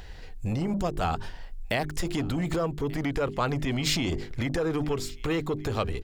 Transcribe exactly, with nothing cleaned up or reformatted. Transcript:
নিম পাতা এক থেকে দুই গ্রাম প্রতি লিটার পানিতে মিশিয়ে লিটারের উপর স্প্রে করতে হবে।